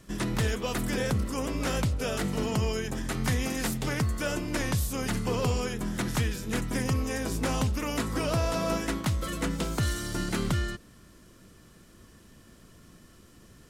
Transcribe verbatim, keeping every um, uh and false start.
Небо в клетку над тобой, ты испытанный судьбой, в жизни ты не знал другой.